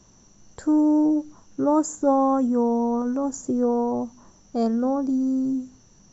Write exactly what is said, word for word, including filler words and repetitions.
tu, lo so, yo, lo sio, e lo li.